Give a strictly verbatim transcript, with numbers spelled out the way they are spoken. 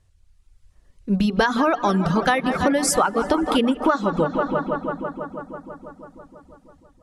বিবাহৰ অন্ধকাৰ দিশলৈ স্বাগতম কেনেকুৱা হ'ব?